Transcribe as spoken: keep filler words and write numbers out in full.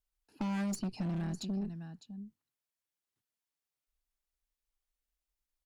far as you can imagine. You can imagine.